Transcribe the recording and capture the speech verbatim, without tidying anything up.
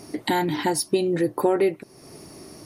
and has been recorded